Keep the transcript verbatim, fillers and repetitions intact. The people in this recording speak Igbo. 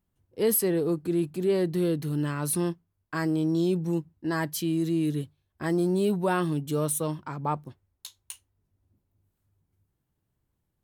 Esere okirikiri edo edo n'azụ anyịnya ibu na-acha ire ire. Anyịnya ibu ahụ ji ọsọ agbapụ.